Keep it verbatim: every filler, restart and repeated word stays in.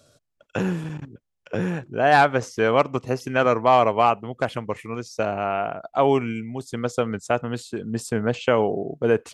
لا يا عم، بس برضه تحس ان الاربعه ورا بعض ممكن عشان برشلونه لسه اول موسم مثلا من ساعه ما ميسي ميسي مشى وبدات